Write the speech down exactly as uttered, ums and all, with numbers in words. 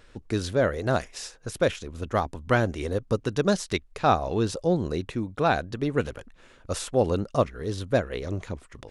is very nice, especially with a drop of brandy in it, but the domestic cow is only too glad to be rid of it. A swollen udder is very uncomfortable.